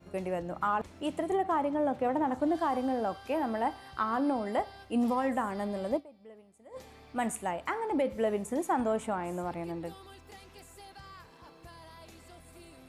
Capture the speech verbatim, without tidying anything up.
ണ്ടി വരുന്നു. ആൾ ഇത്തരത്തിലുള്ള കാര്യങ്ങളിലൊക്കെ അവിടെ നടക്കുന്ന കാര്യങ്ങളിലൊക്കെ നമ്മൾ ആളിനോളിൽ ഇൻവോൾവ് ആണെന്നുള്ളത് ബെറ്റ് ബ്ലെവിൻസിന് മനസ്സിലായി. അങ്ങനെ ബെറ്റ് ബ്ലെവിൻസിന് സന്തോഷമായെന്ന് പറയുന്നുണ്ട്.